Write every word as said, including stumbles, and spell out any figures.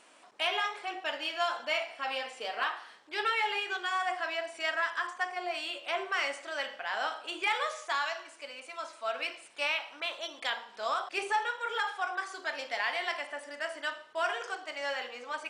El ángel perdido de Javier Sierra. Yo no había leído nada de Javier Sierra hasta que leí El maestro del Prado y ya lo saben mis queridísimos Forbits que me encantó, quizá no por la forma súper literaria en la que está escrita, sino por el contenido del mismo, así